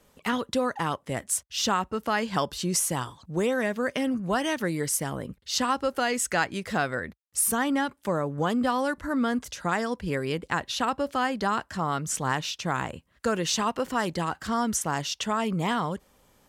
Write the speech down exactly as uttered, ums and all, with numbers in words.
Outdoor outfits. Shopify helps you sell. Wherever and whatever you're selling, Shopify's got you covered. Sign up for a one dollar per month trial period at shopify.com slash try. Go to shopify.com slash try now